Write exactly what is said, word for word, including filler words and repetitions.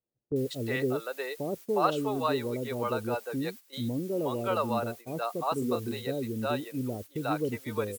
ಇಷ್ಟೇ ಅಲ್ಲದೆ ಪಾರ್ಶ್ವವಾಯುವಿಗೆ ಒಳಗಾದ ವ್ಯಕ್ತಿ ಮಂಗಳವಾರದಿಂದ ಆಸ್ಪತ್ರೆಯಲ್ಲಿದ್ದ ಎಂದು ಇಲಾಖೆ ವಿವರಿಸಿದೆ.